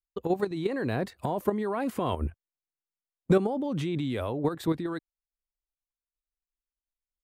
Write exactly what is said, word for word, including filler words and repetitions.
over the internet, all from your iPhone. The mobile G D O works with your